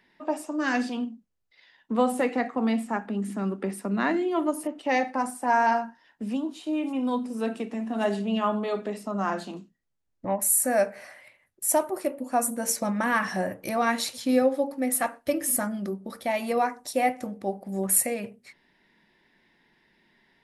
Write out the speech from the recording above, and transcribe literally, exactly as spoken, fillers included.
o personagem. Você quer começar pensando o personagem ou você quer passar vinte minutos aqui tentando adivinhar o meu personagem? Nossa, só porque por causa da sua marra, eu acho que eu vou começar pensando, porque aí eu aquieto um pouco você.